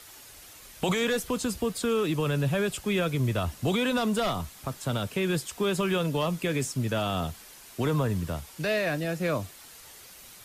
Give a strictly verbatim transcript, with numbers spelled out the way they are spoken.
목요일의 스포츠 스포츠, 이번에는 해외 축구 이야기입니다. 목요일의 남자 박찬아 케이비에스 축구 해설위원과 함께하겠습니다. 오랜만입니다. 네, 안녕하세요.